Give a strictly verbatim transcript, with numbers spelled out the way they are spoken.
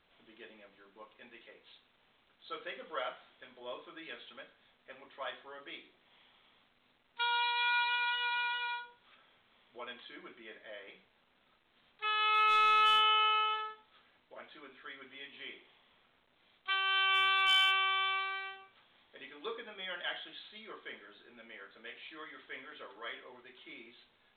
the beginning of your book indicates. So take a breath and blow through the instrument, and we'll try for a B. One and two would be an A. One, two, and three would be a G. And you can look in the mirror and actually see your fingers in the mirror to make sure your fingers are right over the keys